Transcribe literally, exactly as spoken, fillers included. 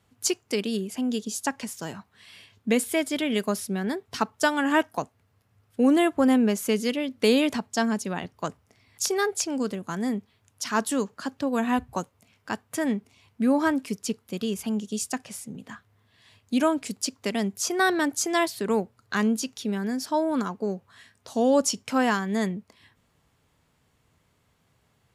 규칙들이 생기기 시작했어요. 메시지를 읽었으면 답장을 할 것, 오늘 보낸 메시지를 내일 답장하지 말 것, 친한 친구들과는 자주 카톡을 할 것 같은 묘한 규칙들이 생기기 시작했습니다. 이런 규칙들은 친하면 친할수록 안 지키면 서운하고 더 지켜야 하는